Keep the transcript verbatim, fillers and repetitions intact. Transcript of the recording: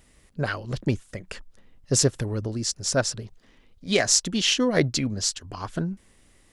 Now, let me think, as if there were the least necessity. Yes, to be sure I do, Mister Boffin.